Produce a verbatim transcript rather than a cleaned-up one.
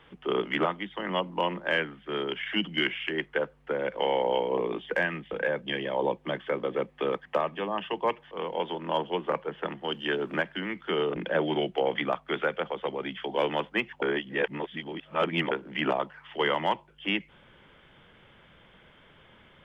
világviszonylatban. Ez sürgőssé tette az ENSZ ernyője alatt megszervezett tárgyalásokat. Azonnal hozzáteszem, hogy nekünk Európa a világ közepe, ha szabad így fogalmazni, egy világ folyamat. Két